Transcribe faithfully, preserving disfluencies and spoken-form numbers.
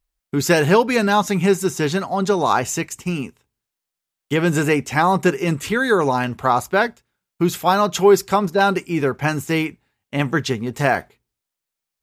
who said he'll be announcing his decision on July sixteenth. Givens is a talented interior line prospect whose final choice comes down to either Penn State and Virginia Tech.